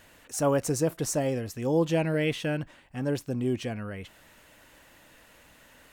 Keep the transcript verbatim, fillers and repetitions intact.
So it's as if to say there's the old generation and there's the new generation.